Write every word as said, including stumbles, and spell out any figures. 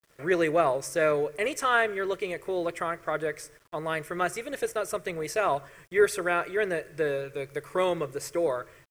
really well. So anytime you're looking at cool electronic projects online from us, even if it's not something we sell, you're surround you're in the the the, the Chrome of the store.